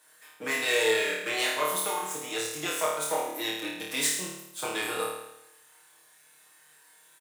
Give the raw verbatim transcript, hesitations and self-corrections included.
Men øh, men jeg kan godt forstå det, fordi altså de der folk, der står øh, ved ved disken, som det hedder